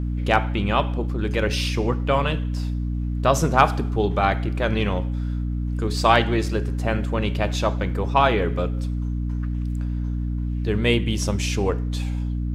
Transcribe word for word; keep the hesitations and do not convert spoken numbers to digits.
gapping up, hopefully get a short on it. Doesn't have to pull back, it can, you know, go sideways, let the ten twenty catch up and go higher, but there may be some short